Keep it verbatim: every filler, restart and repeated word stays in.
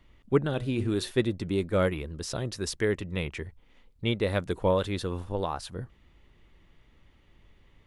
Would not he who is fitted to be a guardian, besides the spirited nature, need to have the qualities of a philosopher?